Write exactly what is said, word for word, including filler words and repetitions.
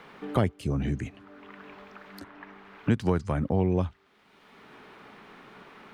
Kaikki on hyvin. Nyt voit vain olla